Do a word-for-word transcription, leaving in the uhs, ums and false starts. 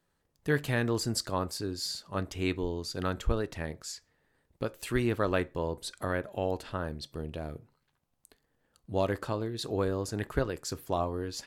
There are candles in sconces, on tables, and on toilet tanks, but three of our light bulbs are at all times burned out. Watercolors, oils, and acrylics of flowers